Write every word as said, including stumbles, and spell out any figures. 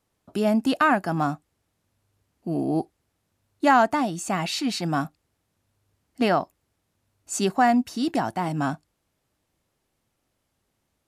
编第二个吗？五，要戴一下试试吗？六，喜欢皮表带吗？